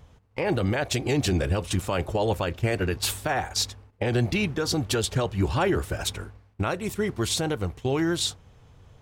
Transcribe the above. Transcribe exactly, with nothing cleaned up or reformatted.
and a matching engine that helps you find qualified candidates fast. And Indeed doesn't just help you hire faster. ninety-three percent of employers